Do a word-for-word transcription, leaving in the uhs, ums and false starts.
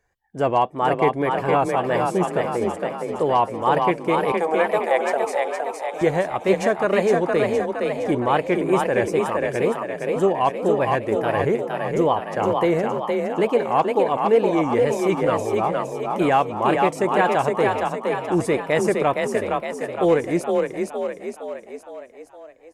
جب آپ مارکیٹ میں ٹھگا سا محسوس کرتے ہیں تو آپ مارکیٹ کے ایکومولیٹنگ ایکشن یہ اپیکشا کر رہے ہوتے ہیں کہ مارکیٹ اس طرح سے کام کرے جو آپ کو وہ دیتا رہے جو آپ چاہتے ہیں، لیکن آپ کو اپنے لیے یہ سیکھنا ہوگا کہ آپ مارکیٹ سے کیا چاہتے ہیں، اسے کیسے پراپت کریں اور اس